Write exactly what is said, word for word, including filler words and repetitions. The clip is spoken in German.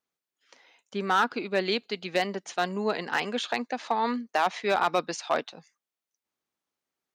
Die Marke überlebte die Wende zwar nur in eingeschränkter Form, dafür aber bis heute.